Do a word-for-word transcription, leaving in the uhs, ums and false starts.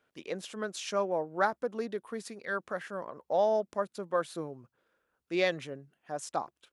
The instruments show a rapidly decreasing air pressure on all parts of Barsoom. The engine has stopped.